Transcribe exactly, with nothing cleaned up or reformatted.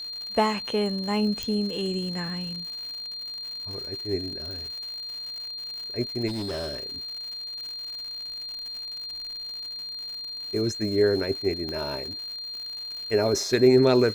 back in nineteen eighty-nine. Oh, nineteen eighty-nine. nineteen eighty-nine. It was the year of nineteen eighty-nine. And I was sitting in my living